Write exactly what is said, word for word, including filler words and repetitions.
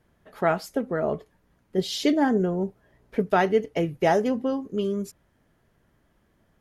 Across the world, the Shinano provided a valuable means